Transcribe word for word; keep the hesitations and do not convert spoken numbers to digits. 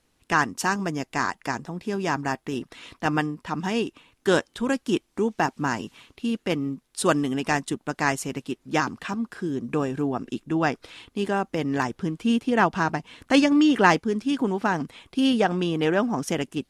การสร้างบรรยากาศการท่องเที่ยวยามราตรีแต่มันทำให้เกิดธุรกิจรูปแบบใหม่ที่เป็นส่วนหนึ่งในการจุดประกายเศรษฐกิจยามค่ำคืนโดยรวมอีกด้วยนี่ก็เป็นหลายพื้นที่ที่เราพาไปแต่ยังมีอีกหลายพื้นที่คุณผู้ฟังที่ยังมีในเรื่องของเศรษฐกิจ